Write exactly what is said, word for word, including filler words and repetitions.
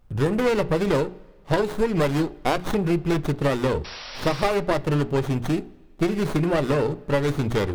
రెండు వేల పదిలో హౌస్ఫుల్ మరియు యాక్షన్ రీప్లే చిత్రాల్లో సహాయ పాత్రలు పోషించి తిరిగి సినిమాల్లో ప్రవేశించారు.